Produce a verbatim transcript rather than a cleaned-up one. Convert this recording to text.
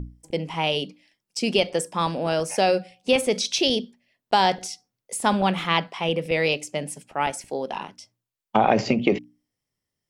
been paid to get this palm oil. So yes, it's cheap, but someone had paid a very expensive price for that. I think if